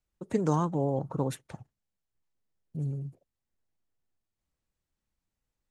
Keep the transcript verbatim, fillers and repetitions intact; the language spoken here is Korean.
쇼핑도 하고 그러고 싶어. 음,